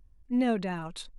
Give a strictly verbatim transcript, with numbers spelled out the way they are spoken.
No doubt.